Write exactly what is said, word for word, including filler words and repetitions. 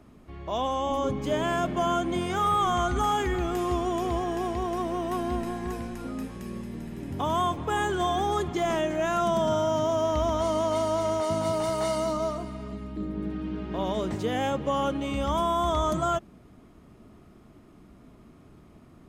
ọ̀jẹ̀bọ ni Ọlọ́run, ọpẹ́ ló ń jẹrẹ o. ọ̀jẹ̀bọ ni Ọlọ́run.